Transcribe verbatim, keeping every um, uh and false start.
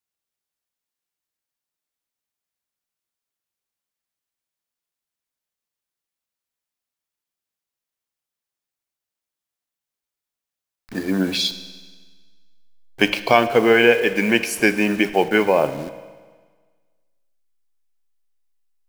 İyiymiş. Peki kanka böyle edinmek istediğin bir hobi var mı?